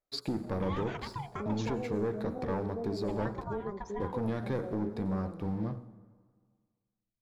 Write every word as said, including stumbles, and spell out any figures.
paradox může člověka traumatizovat jako nějaké ultimátum,